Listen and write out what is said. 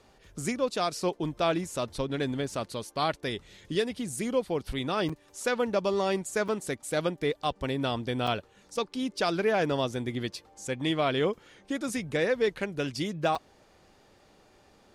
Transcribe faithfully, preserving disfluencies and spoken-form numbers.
Zero ਚਾਰ ਸੌ ਉਨਤਾਲੀ ਸੱਤ ਸੌ ਨੜਿਨਵੇਂ ਸੱਤ ਸੌ ਸਤਾਹਠ ਤੇ ਯਾਨੀ ਕਿ zero four three nine seven nine nine seven six seven ਤੇ ਆਪਣੇ ਨਾਮ ਦੇ ਨਾਲ। ਸੋ ਕੀ ਚੱਲ ਰਿਹਾ ਹੈ ਨਵਾਂ ਜ਼ਿੰਦਗੀ ਵਿੱਚ ਸਿਡਨੀ ਵਾਲਿਓ? ਕੀ ਤੁਸੀਂ ਗਏ ਵੇਖਣ ਦਲਜੀਤ ਦਾ